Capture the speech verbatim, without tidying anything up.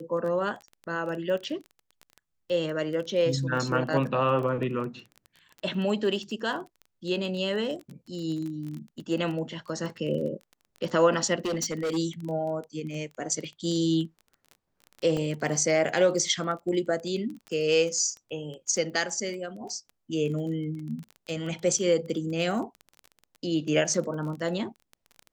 Córdoba va a Bariloche. Eh, Bariloche es una Me han ciudad, contado de Bariloche. es muy turística, tiene nieve y, y tiene muchas cosas que, que está bueno hacer. Tiene senderismo, tiene para hacer esquí, eh, para hacer algo que se llama culipatín, que es eh, sentarse, digamos, y en un, en una especie de trineo y tirarse por la montaña.